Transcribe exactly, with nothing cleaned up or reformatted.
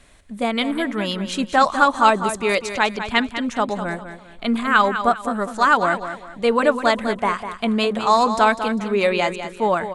Then in her dream she felt how hard the spirits tried to tempt and trouble her, and how, but for her flower, they would have led her back and made all dark and dreary as before.